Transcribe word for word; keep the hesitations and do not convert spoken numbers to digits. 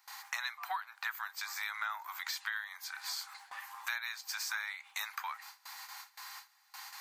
An important difference is the amount of experiences, that is to say, input.